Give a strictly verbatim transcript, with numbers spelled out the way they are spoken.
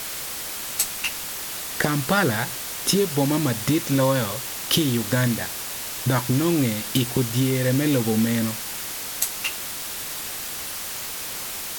Kampala tye boma madit loyo ki Uganda, dok nonge i kudyere me lobo meno.